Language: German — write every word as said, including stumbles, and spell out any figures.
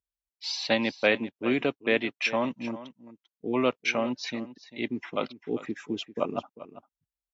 Seine beiden Brüder Paddy John und Ola John sind ebenfalls Profifußballer.